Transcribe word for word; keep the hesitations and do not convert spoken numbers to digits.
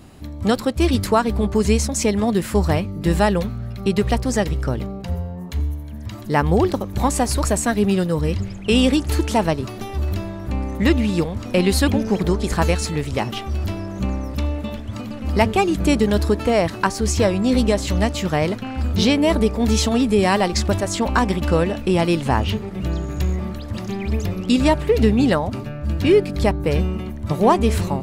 Notre territoire est composé essentiellement de forêts, de vallons et de plateaux agricoles. La Mauldre prend sa source à Saint-Rémy-l'Honoré et irrigue toute la vallée. Le Guyon est le second cours d'eau qui traverse le village. La qualité de notre terre associée à une irrigation naturelle génère des conditions idéales à l'exploitation agricole et à l'élevage. Il y a plus de mille ans, Hugues Capet, roi des Francs,